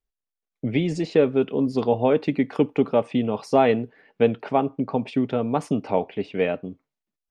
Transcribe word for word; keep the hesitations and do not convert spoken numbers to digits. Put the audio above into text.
Wie sicher wird unsere heutige Kryptographie noch sein, wenn Quantencomputer massentauglich werden?